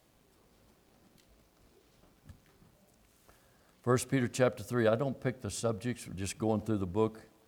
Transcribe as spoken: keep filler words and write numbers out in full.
First Peter chapter three, I don't pick the subjects, we're just going through the book.